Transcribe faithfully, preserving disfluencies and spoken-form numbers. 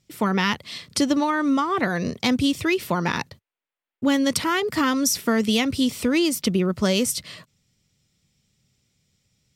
format to the more modern M P three format. When the time comes for the M P threes to be replaced,